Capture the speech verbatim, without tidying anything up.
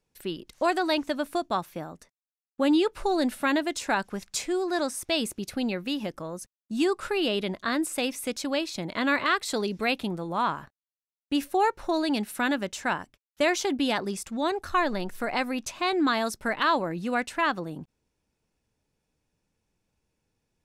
feet, or the length of a football field. When you pull in front of a truck with too little space between your vehicles, you create an unsafe situation and are actually breaking the law. Before pulling in front of a truck, there should be at least one car length for every ten miles per hour you are traveling.